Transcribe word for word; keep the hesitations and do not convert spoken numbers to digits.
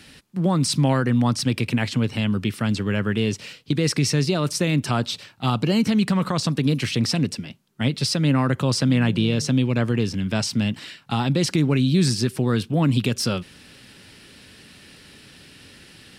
one, smart and wants to make a connection with him or be friends or whatever it is, he basically says, yeah, let's stay in touch. Uh, but anytime you come across something interesting, send it to me, right? Just send me an article, send me an idea, send me whatever it is, an investment. Uh, and basically what he uses it for is, one, he gets a